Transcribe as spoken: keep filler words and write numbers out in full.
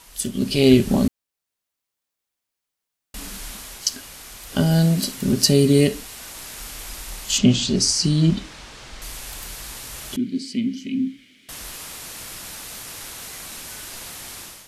duplicate it one, and rotate it, change the seed, do the same thing.